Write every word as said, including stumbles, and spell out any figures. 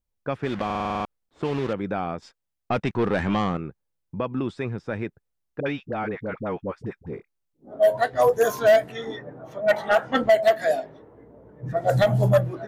कफिल बाल, सोनू रविदास, अतिकुर रहमान, बबलू सिंह सहित कई कार्यकर्ता उपस्थित थे। बैठक का उद्देश्य है कि संगठनात्मक बैठक है, संगठन को मजबूती